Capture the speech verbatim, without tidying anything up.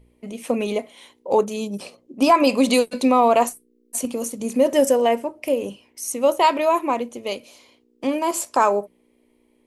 de família ou de, de amigos de última hora, assim que você diz, meu Deus, eu levo o quê? Se você abrir o armário e tiver um Nescau